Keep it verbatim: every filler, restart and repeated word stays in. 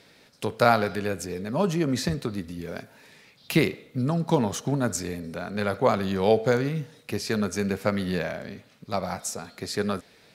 totale delle aziende, ma oggi io mi sento di dire che non conosco un'azienda nella quale io operi che siano aziende familiari, Lavazza, che siano